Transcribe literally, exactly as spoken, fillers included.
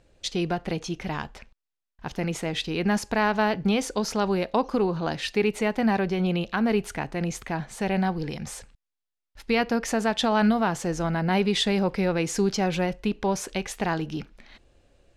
ešte iba tretíkrát. A v tenise ešte jedna správa. Dnes oslavuje okrúhle štyridsiate narodeniny americká tenistka Serena Williams. V piatok sa začala nová sezóna najvyššej hokejovej súťaže Typos Extraligy.